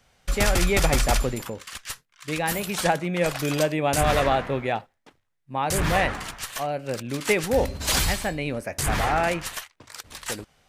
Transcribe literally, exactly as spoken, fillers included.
और ये भाई साहब को देखो, बेगाने की शादी में अब्दुल्ला दीवाना वाला बात हो गया, मारो मैं और लूटे वो, ऐसा नहीं हो सकता भाई। चलो